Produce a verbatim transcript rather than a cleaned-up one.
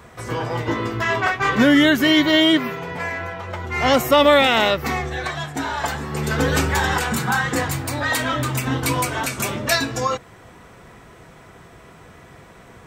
New Year's Eve Eve on Summer Ave.